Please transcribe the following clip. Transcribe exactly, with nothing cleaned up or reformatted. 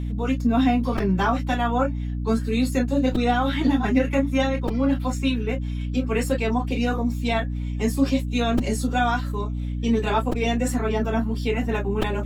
Boric nos ha encomendado esta labor, construir centros de cuidados en la mayor cantidad de comunas posible, y es por eso que hemos querido confiar en su gestión, en su trabajo y en el trabajo que vienen desarrollando las mujeres de la comuna de Los